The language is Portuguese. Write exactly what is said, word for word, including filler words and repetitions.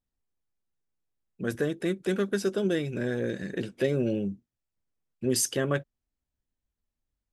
Mas tem, tem, tem para P C também, né? Ele tem um, um esquema